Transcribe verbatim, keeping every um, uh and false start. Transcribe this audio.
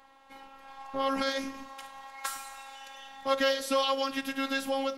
Alright. Okay, so I want you to do this one with